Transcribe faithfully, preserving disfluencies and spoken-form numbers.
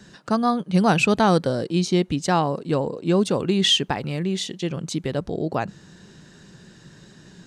刚刚田管说到的一些比较有悠久历史、百年历史这种级别的博物馆，